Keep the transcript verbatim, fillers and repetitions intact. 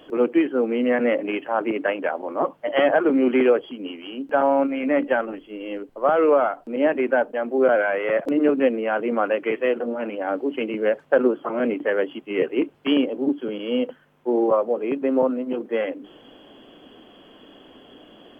ဘယ်လိုတွေ့ဆုံမေးမြန်းတဲ့အနေအထားလေးအတိုင်းတာပေါ့နော်အဲအဲ့လိုမျိုးလေးတော့ရှိနေပြီတောင်းနေနဲ့ကြာလို့ရှိရင်ဘာလို့ကနေရဒေတာပြန်ပို့ရတာရဲ့နှင်းညုတ်တဲ့နေရာလေးမှာလည်းကိစ္စလုံးဝနေရအခုချိန်ထိပဲဆက်လို့ဆောင်ရွက်နေဆဲပဲရှိသေးတယ်လေပြီးရင်အခုဆိုရင်ဟိုပေါ့လေသင်္ဘောနှင်းညုတ်တဲ့